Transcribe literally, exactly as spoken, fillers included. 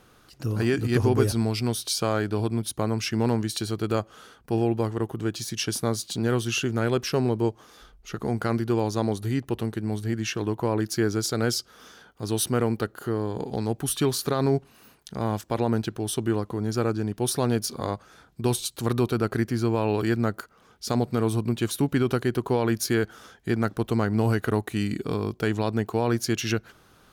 Do, a je, do je vôbec boja. Možnosť sa aj dohodnúť s pánom Šimonom? Vy ste sa teda po voľbách v roku dvetisícšestnásť nerozišli v najlepšom, lebo však on kandidoval za Most Híd, potom keď Most Híd išiel do koalície z es en es a so Smerom, tak on opustil stranu a v parlamente pôsobil ako nezaradený poslanec a dosť tvrdo teda kritizoval jednak samotné rozhodnutie vstúpiť do takejto koalície, jednak potom aj mnohé kroky tej vládnej koalície, čiže